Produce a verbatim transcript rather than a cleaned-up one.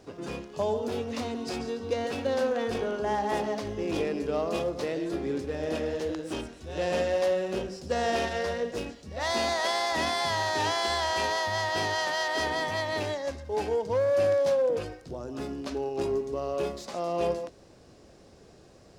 Holding hands together and laughing, and all then we'll dance, dance, dance, dance. Oh, oh, oh. One more box of